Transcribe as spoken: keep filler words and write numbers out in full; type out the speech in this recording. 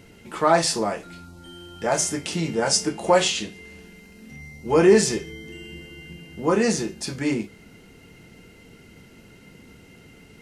Christ-like. That's the key. That's the question. What is it? What is it to be